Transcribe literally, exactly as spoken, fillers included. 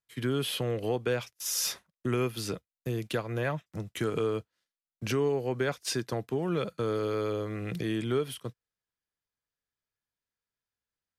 Q deux sont Roberts, Loves et Gardner. Donc euh, Joe Roberts est en pôle euh, et Loves quand